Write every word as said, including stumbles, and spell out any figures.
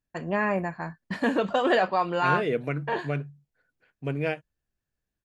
อ่านง่ายนะคะเพิ่มระดับความรัก เอ้ยมันมันมันง่าย